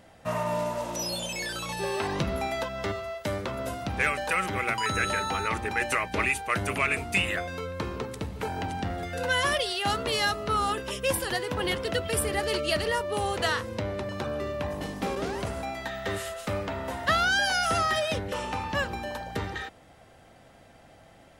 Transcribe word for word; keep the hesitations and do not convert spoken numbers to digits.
Te otorgo la medalla al valor de Metrópolis por tu valentía. Mario, mi amor, es hora de ponerte tu pecera del día de la boda.